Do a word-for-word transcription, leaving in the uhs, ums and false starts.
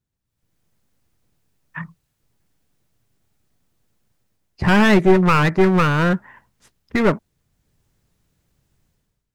ใช่เกมหมาเกมหมาที่แบบ